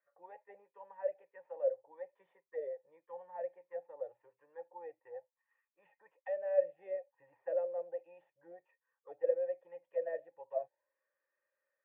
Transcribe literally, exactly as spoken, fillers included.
Kuvvet ve Newton'un hareket yasaları, kuvvet çeşitleri, Newton'un hareket yasaları, sürtünme kuvveti, iş güç enerji, fiziksel anlamda iş güç, öteleme ve kinetik enerji, potansiyel